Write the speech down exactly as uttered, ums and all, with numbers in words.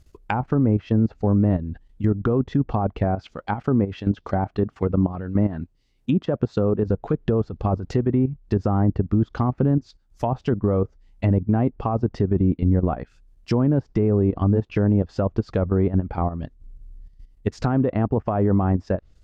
Affirmations for Men, your go-to podcast for affirmations crafted for the modern man. Each episode is a quick dose of positivity designed to boost confidence, foster growth, and ignite positivity in your life. Join us daily on this journey of self-discovery and empowerment. It's time to amplify your mindset.